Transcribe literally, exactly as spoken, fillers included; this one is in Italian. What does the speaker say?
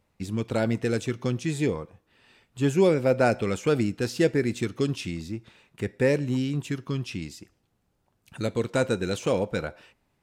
tramite la circoncisione. Gesù aveva dato la sua vita sia per i circoncisi che per gli incirconcisi. La portata della sua opera